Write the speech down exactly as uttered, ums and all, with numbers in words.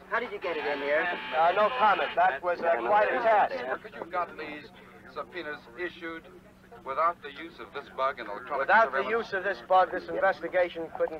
How did you get it in here? Uh, no comment. That was uh, quite a task. Could you have gotten these subpoenas issued without the use of this bug and electronic Without the use of this bug, this investigation couldn't